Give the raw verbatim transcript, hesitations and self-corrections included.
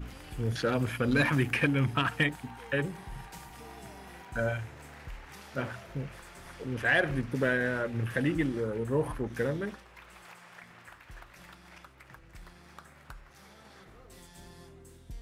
مش اه مش فلاح بيتكلم معاك. حلو. آه. آه. مش عارف دي بتبقى من خليج ال- الرخ والكلام ده.